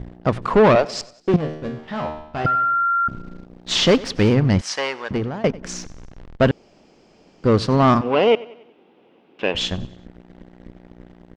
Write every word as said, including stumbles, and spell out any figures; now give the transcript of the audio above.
Of course, he has been helped by... Shakespeare may say what he likes, but it goes a long way. Fiction.